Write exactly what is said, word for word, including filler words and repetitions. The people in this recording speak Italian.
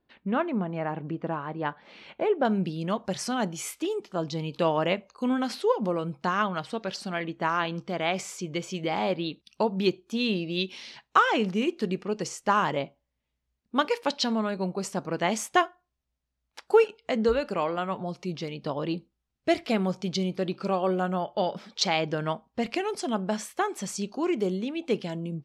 non in maniera arbitraria, è il bambino, persona distinta dal genitore, con una sua volontà, una sua personalità, interessi, desideri, obiettivi, ha il diritto di protestare. Ma che facciamo noi con questa protesta? Qui è dove crollano molti genitori. Perché molti genitori crollano o cedono? Perché non sono abbastanza sicuri del limite che hanno